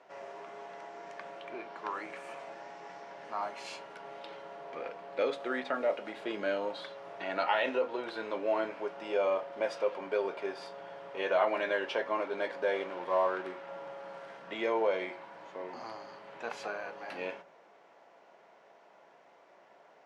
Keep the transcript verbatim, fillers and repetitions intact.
Good grief. Nice. But those three turned out to be females. And I ended up losing the one with the uh, messed up umbilicus. It, I went in there to check on it the next day and it was already D O A. So uh, that's sad, man. Yeah.